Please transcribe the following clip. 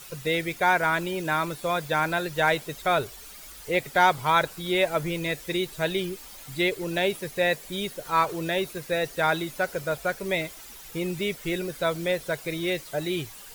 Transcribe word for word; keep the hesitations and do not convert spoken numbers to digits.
देविका रानी नामसँ जानल जाइत छल, एकटा भारतीय अभिनेत्री छलीह जे उन्नैस सए तीस आ उन्नैस सए चालीसक दशकमे हिन्दी फिल्मसभमे सक्रिय छलीह।